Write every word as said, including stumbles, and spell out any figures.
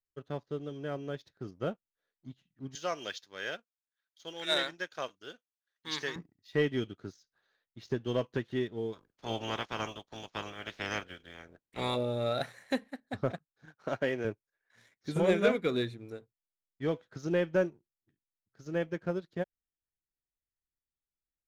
dört haftalığına mı ne anlaştı kızla. İlk ucuza anlaştı bayağı. Sonra onun He. evinde kaldı. Hı İşte hı. şey diyordu kız. İşte dolaptaki o tohumlara falan dokunma falan öyle şeyler diyordu yani. A! Aynen. Kızın evde Sonra mi kalıyor şimdi? Yok, kızın evden kızın evde kalırken